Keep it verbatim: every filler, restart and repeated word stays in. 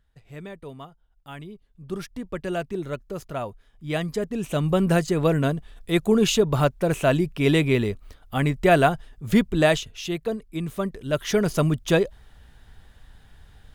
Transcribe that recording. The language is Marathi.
हेमॅटोमा आणि दृष्टिपटलातील रक्तस्त्राव यांच्यातील संबंधाचे वर्णन एकोणीसशे बहात्तर साली केले गेले आणि त्याला व्हिप लॅश शेकन इन्फंट लक्षणसमुच्चय